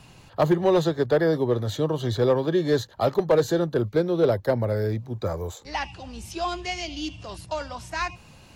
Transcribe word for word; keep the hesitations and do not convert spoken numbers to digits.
afirmó la secretaria de Gobernación Rosa Isela Rodríguez al comparecer ante el Pleno de la Cámara de Diputados. La comisión de delitos o los actos